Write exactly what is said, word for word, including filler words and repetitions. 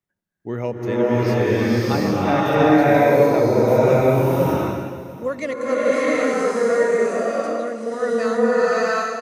We're helped to introduce a high-impact that will We're gonna cover to learn more about